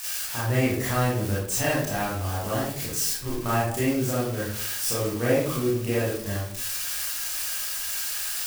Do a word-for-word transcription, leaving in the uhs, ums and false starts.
I made a kind of a tent out of my blankets, put my things under so the rain couldn't get at them.